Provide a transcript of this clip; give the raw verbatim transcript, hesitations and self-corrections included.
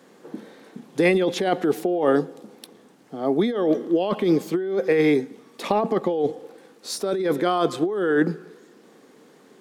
Daniel chapter four. Uh, we are walking through a topical study of God's Word,